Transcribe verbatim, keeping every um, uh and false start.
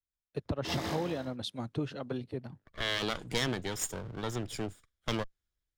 اترشحولي، انا ما سمعتوش قبل كده. آه لا جامد يا اسطى، لازم تشوف. حلو.